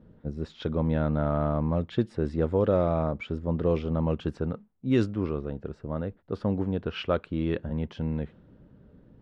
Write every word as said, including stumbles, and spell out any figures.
ze Strzegomia na Malczyce, z Jawora przez Wądroże na Malczyce. No, jest dużo zainteresowanych. To są głównie też szlaki nieczynnych